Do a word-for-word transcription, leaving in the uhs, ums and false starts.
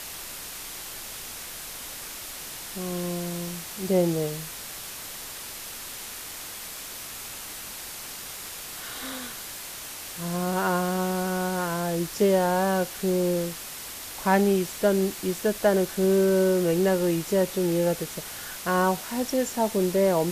어, 네네. 아, 아, 아, 이제야 그 관이 있었, 있었다는 그 맥락을 이제야 좀 이해가 됐어요. 아, 화재 사고인데 엄,